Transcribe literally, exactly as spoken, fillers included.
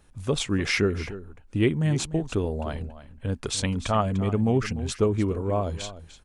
Thus reassured, the ape-man spoke to the lion, and at the same time made a motion as though he would arise.